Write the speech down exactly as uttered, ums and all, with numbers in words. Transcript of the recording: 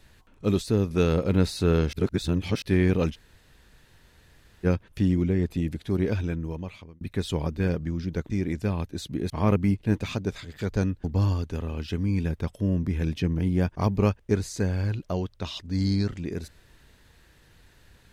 الأستاذ أنس شركسن حشتير في ولاية فيكتوريا، أهلا ومرحبا بك، سعداء بوجودك في إذاعة اس بي اس عربي. لنتحدث حقيقة مبادرة جميلة تقوم بها الجمعية عبر إرسال أو التحضير لإرسال